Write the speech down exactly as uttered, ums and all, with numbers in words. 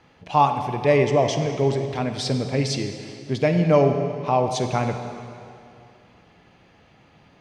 partner for the day as well, someone that goes at kind of a similar pace to you, because then you know how to kind of